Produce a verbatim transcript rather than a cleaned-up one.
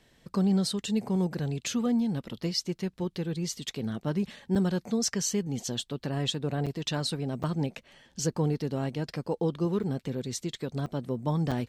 Кон и насочени кон ограничување на протестите по терористички напади на маратонска седница што траеше до раните часови на Бадник, законите доаѓаат како одговор на терористичкиот напад во Бондај,